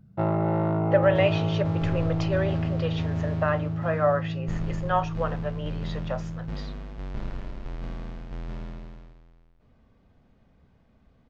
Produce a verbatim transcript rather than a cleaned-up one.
The relationship between material conditions and value priorities is not one of immediate adjustment.